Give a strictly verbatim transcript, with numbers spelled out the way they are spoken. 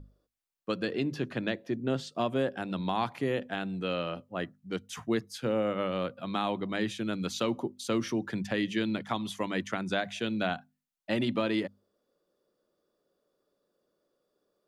but the interconnectedness of it and the market and the like the Twitter amalgamation and the so- social contagion that comes from a transaction that anybody